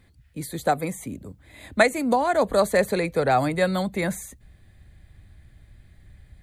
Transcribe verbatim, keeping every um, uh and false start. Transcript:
Isso está vencido. Mas, embora o processo eleitoral ainda não tenha